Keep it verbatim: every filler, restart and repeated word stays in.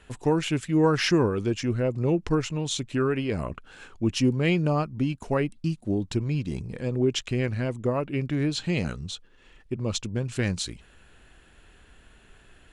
Of course, if you are sure that you have no personal security out, which you may not be quite equal to meeting, and which can have got into his hands, it must have been fancy.